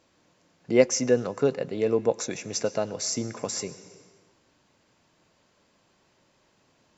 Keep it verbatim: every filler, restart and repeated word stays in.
The accident occurred at the yellow box which Mister Tan was seen crossing.